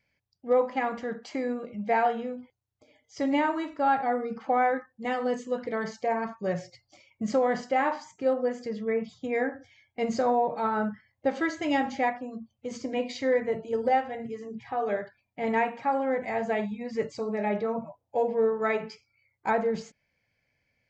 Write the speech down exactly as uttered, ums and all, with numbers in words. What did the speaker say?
row counter two value. So now we've got our required. Now let's look at our staff list. And so our staff skill list is right here. And so um, the first thing I'm checking is to make sure that the eleven is in color. And I color it as I use it so that I don't overwrite either